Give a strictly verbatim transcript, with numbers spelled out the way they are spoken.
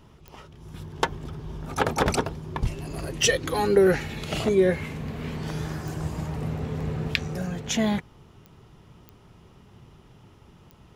And I'm gonna check under here. I'm gonna check.